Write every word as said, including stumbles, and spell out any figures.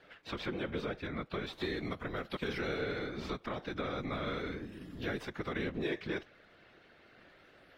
совсем не обязательно. То есть, и, например, те же затраты, да, на яйца, которые вне клетки,